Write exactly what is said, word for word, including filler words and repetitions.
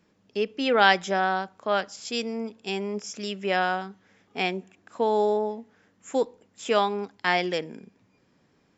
A P Rajah Tshin En Sylvia and Choe Fook Cheong Alan